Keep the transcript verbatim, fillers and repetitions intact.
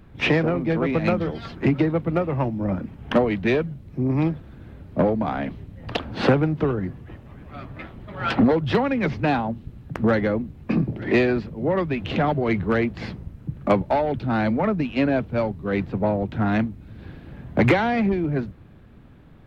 Shanahan gave up another. Angels. He gave up another home run. Oh, he did? Mm-hmm. Oh, my. seven three. Well, joining us now, Grego, is one of the Cowboy greats of all time, one of the N F L greats of all time, a guy who has